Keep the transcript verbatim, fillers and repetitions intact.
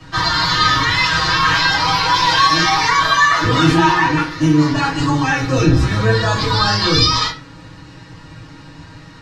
Sino dati kong idol? Sino yung dati kong idol?